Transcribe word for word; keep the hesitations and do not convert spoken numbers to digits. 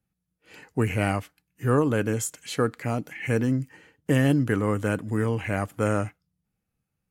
We have your latest shortcut heading, and below that we'll have the